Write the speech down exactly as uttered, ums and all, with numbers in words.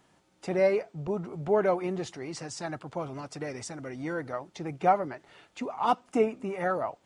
Today, Bordeaux Industries has sent a proposal, not today, they sent it about a year ago, to the government to update the Arrow